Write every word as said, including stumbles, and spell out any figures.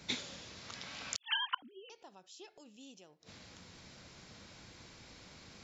это вообще увидел